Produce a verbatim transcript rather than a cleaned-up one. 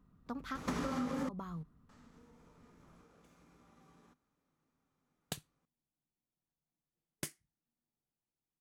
ต้องพักเบาๆ